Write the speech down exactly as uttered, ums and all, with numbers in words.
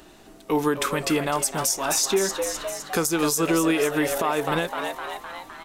over twenty announcements last year, because it was literally every five minutes